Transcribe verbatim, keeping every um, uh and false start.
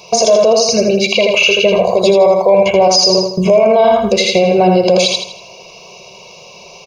Z radosnym i dzikim krzykiem uchodziła w głąb lasu, wolna, by śnieg na nie doszedł.